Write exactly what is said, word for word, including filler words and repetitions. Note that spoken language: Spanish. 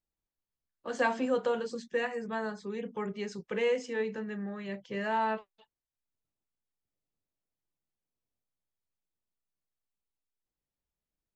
O sea, fijo, todos los hospedajes van a subir por diez su precio y dónde me voy a quedar.